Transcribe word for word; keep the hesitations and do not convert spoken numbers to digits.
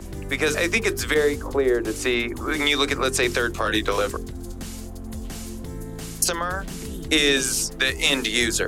Because I think it's very clear to see when you look at, let's say, third-party delivery. Customer is the end user.